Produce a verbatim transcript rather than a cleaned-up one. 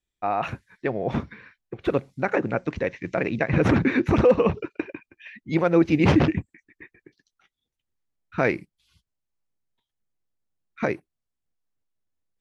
ああ、でも、でもちょっと仲良くなっときたいって誰かいないな、その、その今のうちにはい、はい。